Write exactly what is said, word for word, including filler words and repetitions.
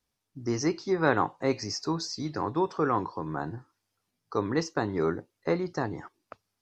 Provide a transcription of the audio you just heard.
Des équivalents existent aussi dans d'autres langues romanes, comme l'espagnol et l'italien.